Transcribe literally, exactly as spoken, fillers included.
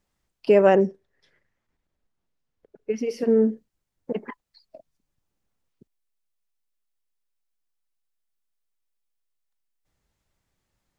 que van, que sí son...